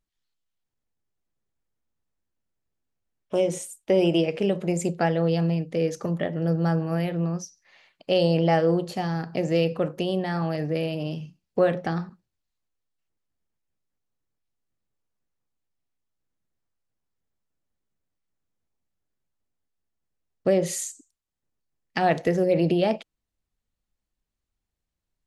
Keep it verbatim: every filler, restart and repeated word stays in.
Pues te diría que lo principal obviamente es comprar unos más modernos. Eh, la ducha es de cortina o es de puerta. Pues, a ver, te sugeriría